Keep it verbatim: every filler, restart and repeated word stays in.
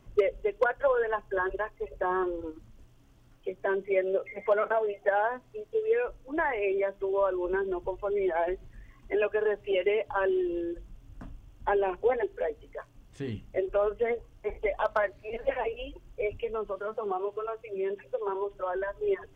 de, de cuatro de las plantas que están que están siendo, que fueron auditadas, y tuvieron, una de ellas tuvo algunas no conformidades en lo que refiere al a las buenas prácticas. Sí. Entonces, este, a partir de ahí es que nosotros tomamos conocimiento y tomamos todas las medidas